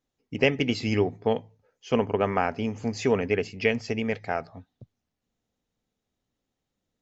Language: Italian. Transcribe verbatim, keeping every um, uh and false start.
I tempi di sviluppo sono programmati in funzione delle esigenze di mercato.